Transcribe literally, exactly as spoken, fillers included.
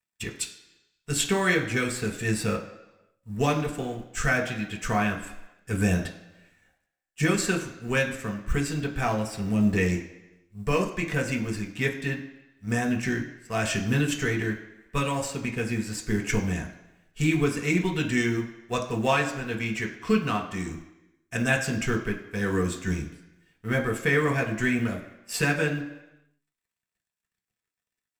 Egypt. The story of Joseph is a wonderful tragedy to triumph event. Joseph went from prison to palace in one day, both because he was a gifted manager slash administrator, but also because he was a spiritual man. He was able to do what the wise men of Egypt could not do, and that's interpret Pharaoh's dreams. Remember, Pharaoh had a dream of seven